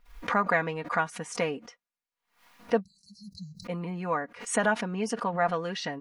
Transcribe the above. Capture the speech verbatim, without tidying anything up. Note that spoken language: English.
programming across the state. The in New York set off a musical revolution,